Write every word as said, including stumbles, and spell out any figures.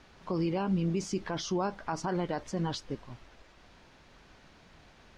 dira minbizi kasuak azaleratzen hasteko.